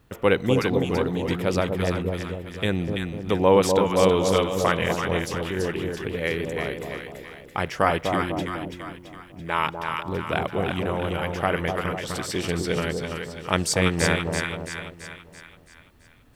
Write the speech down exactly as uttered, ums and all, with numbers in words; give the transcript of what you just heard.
but it means a little more to me because I've been in, in the lowest of lows of financial insecurity today. Like, I try to not live that way, you know, and I try to make conscious decisions, and I, I'm saying that